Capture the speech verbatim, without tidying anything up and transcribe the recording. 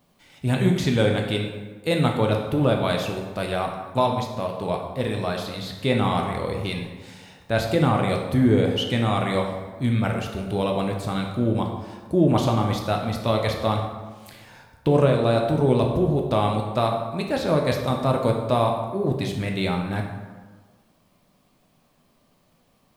ihan yksilöinäkin ennakoida tulevaisuutta ja valmistautua erilaisiin skenaarioihin. Tämä skenaariotyö, skenaarioymmärrys tuntuu olevan nyt sellainen kuuma, kuuma sana, mistä, mistä oikeastaan toreilla ja turuilla puhutaan, mutta mitä se oikeastaan tarkoittaa uutismedian näkökulmasta?